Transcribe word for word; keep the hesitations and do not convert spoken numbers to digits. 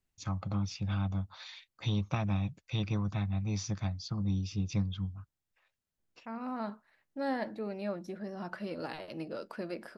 找不到其他的可以带来可以给我带来类似感受的一些建筑吧。啊，那就你有机会的话，可以来那个魁北克